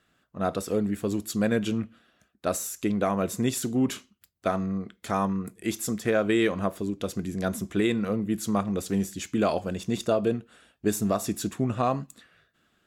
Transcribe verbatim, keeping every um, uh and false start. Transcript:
und hat das irgendwie versucht zu managen. Das ging damals nicht so gut. Dann kam ich zum T H W und habe versucht, das mit diesen ganzen Plänen irgendwie zu machen, dass wenigstens die Spieler, auch wenn ich nicht da bin, wissen, was sie zu tun haben.